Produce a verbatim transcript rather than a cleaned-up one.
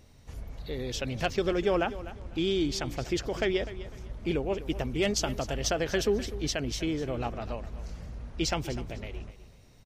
eh, San Ignacio de Loyola y San Francisco Javier, y luego y también Santa Teresa de Jesús y San Isidro Labrador y San Felipe Neri.